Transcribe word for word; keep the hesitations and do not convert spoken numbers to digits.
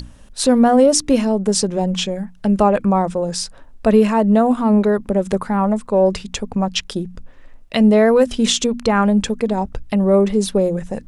Sir Melias beheld this adventure, and thought it marvellous, but he had no hunger, but of the crown of gold he took much keep. And therewith he stooped down and took it up, and rode his way with it.